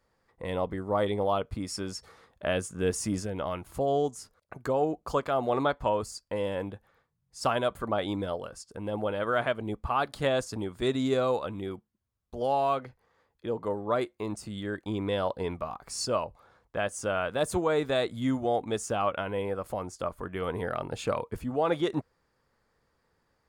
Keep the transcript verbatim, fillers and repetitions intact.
and I'll be writing a lot of pieces as the season unfolds. Go click on one of my posts and sign up for my email list. And then whenever I have a new podcast, a new video, a new blog, it'll go right into your email inbox. So that's uh, that's a way that you won't miss out on any of the fun stuff we're doing here on the show. If you want to get in